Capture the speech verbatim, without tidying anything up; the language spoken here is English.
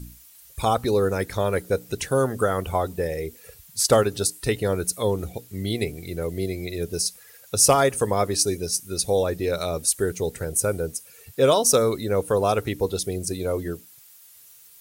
popular and iconic that the term Groundhog Day started just taking on its own meaning, you know, meaning, you know, this, aside from obviously this, this whole idea of spiritual transcendence, it also, you know, for a lot of people just means that, you know, you're,